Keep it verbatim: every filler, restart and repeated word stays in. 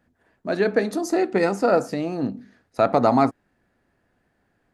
Mas de repente, não sei, pensa assim, sabe, para dar uma